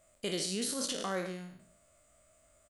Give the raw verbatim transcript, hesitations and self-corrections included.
It is useless to argue.